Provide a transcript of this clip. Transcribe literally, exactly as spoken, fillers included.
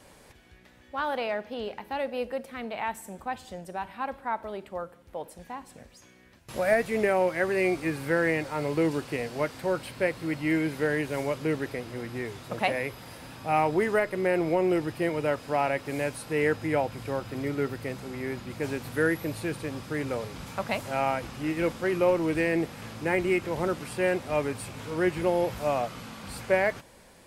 While at A R P, I thought it would be a good time to ask some questions about how to properly torque bolts and fasteners. Well, as you know, everything is variant on the lubricant. What torque spec you would use varies on what lubricant you would use. Okay. okay? Uh, we recommend one lubricant with our product, and that's the A R P Ultra Torque, the new lubricant that we use, because it's very consistent in preloading. Okay. Uh, it'll preload within ninety-eight to one hundred percent of its original uh, spec.